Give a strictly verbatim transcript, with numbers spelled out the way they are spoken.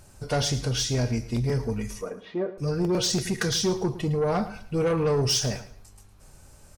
Cretàci terciari tingué alguna influència, la diversificació continuà durant l'Eocè.